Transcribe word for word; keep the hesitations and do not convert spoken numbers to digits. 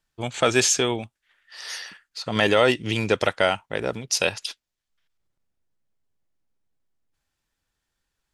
Vamos fazer seu, sua melhor vinda pra cá. Vai dar muito certo.